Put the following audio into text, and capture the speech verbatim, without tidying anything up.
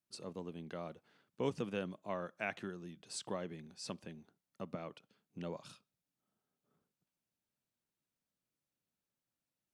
of the living God. Both of them are accurately describing something about Noach.